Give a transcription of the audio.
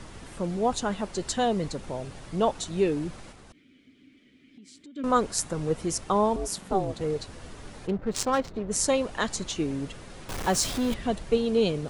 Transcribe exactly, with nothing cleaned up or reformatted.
from what I have determined upon, not you." He stood amongst them with his arms folded, in precisely the same attitude as he had been in